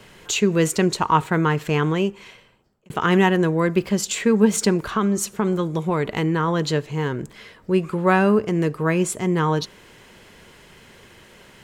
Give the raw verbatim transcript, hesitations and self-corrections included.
true wisdom to offer my family if I'm not in the Word, because true wisdom comes from the Lord and knowledge of Him. We grow in the grace and knowledge